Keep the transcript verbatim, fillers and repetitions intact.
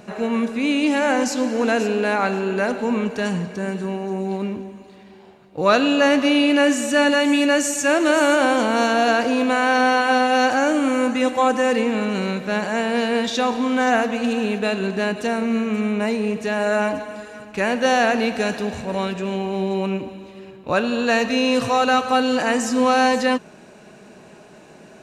فيها سبلا لعلكم تهتدون والذي نزل من السماء ماء بقدر فأنشرنا به بلدة ميتا كذلك تخرجون والذي خلق الأزواج